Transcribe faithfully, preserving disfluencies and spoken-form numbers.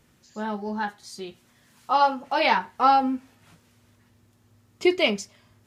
Well, we'll have to see. Um, oh yeah, um, two things.